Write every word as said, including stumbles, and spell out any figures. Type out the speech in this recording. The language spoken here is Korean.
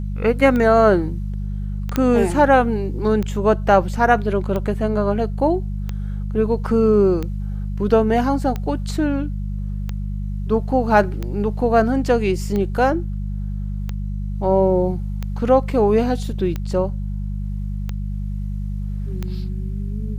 왜냐면 그 네. 사람은 죽었다. 사람들은 그렇게 생각을 했고, 그리고 그 무덤에 항상 꽃을 놓고 간, 놓고 간 흔적이 있으니까 어 그렇게 오해할 수도 있죠.